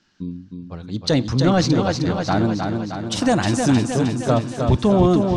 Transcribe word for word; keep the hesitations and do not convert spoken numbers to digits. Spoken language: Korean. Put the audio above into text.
뭐랄까 입장이 분명하신 것 같아요. 나는 나는 나는 최대한 안 쓰는. 그러니까 보통은